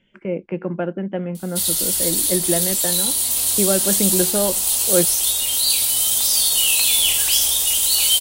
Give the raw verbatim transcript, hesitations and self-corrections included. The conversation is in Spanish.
que, que comparten también con nosotros el, el planeta, ¿no? Igual pues incluso pues,